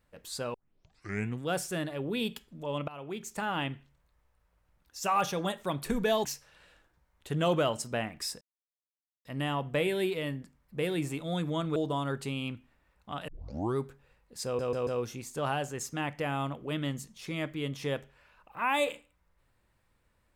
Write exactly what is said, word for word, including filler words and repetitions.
So in less than a week, well, in about a week's time, Sasha went from two belts to no belts of Banks. And now Bayley and Bayley's the only one with hold on her team uh, group. So, so, so she still has the SmackDown Women's Championship. I